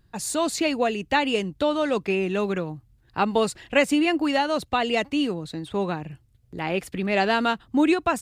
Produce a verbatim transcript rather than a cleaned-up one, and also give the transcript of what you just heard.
socioigualitaria en todo lo que logró. Ambos recibían cuidados paliativos en su hogar. La ex primera dama murió pasando